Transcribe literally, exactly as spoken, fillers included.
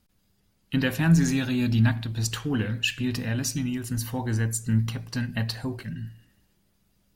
In der Fernsehserie "Die nackte Pistole" spielte er Leslie Nielsens Vorgesetzten Captain Ed Hocken.